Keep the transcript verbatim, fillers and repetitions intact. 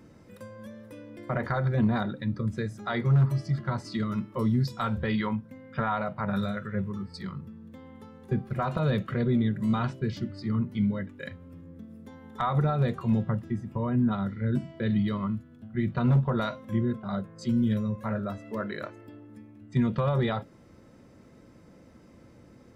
Para Cardenal, entonces, hay una justificación o jus ad bellum clara para la revolución. Se trata de prevenir más destrucción y muerte. Habla de cómo participó en la rebelión, gritando por la libertad sin miedo para las guardias, sino todavía